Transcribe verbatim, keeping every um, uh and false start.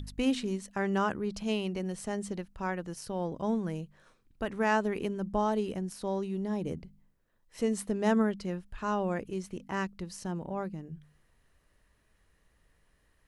species are not retained in the sensitive part of the soul only, but rather in the body and soul united, since the memorative power is the act of some organ.